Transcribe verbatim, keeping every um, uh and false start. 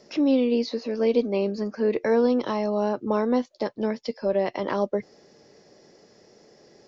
Communities with related names include Earling, Iowa; Marmarth, North Dakota; and Alberta.